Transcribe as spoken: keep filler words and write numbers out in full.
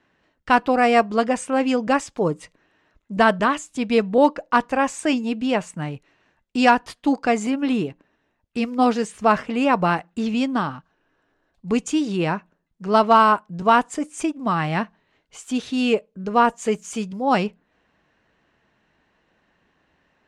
которое благословил Господь, да даст тебе Бог от росы небесной и от тука земли, и множество хлеба и вина». Бытие, глава двадцать семь, стихи двадцать семь,